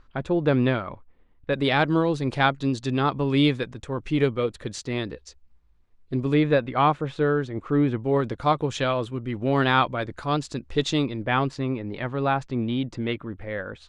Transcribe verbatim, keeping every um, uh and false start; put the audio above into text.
I told them no, that the admirals and captains did not believe that the torpedo boats could stand it, and believed that the officers and crews aboard the cockleshells would be worn out by the constant pitching and bouncing and the everlasting need to make repairs.